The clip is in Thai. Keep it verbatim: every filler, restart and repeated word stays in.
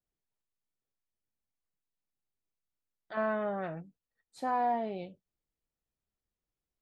อ่าใช่